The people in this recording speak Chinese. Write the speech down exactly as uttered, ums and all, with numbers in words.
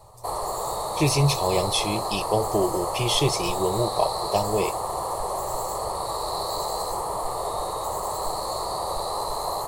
至今朝阳区已公布五批市级文物保护单位。